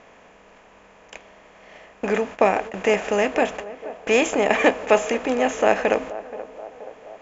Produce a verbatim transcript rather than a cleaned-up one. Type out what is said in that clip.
группа def leppard песня посыпь меня сахаром